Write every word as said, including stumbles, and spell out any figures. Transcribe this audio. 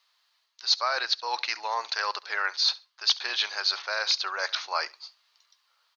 Despite its bulky, long-tailed appearance, this pigeon has a fast, direct flight.